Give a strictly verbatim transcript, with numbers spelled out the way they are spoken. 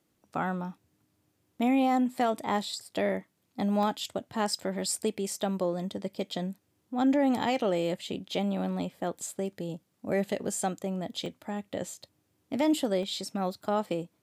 Varma. Marianne felt Ash stir, and watched what passed for her sleepy stumble into the kitchen, wondering idly if she genuinely felt sleepy, or if it was something that she'd practiced. Eventually she smelled coffee,